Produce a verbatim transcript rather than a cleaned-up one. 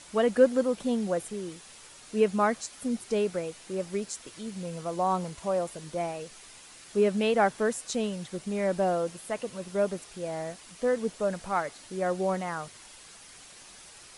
What a good little king was he! We have marched since daybreak, we have reached the evening of a long and toilsome day. We have made our first change with Mirabeau, the second with Robespierre, the third with Bonaparte. We are worn out.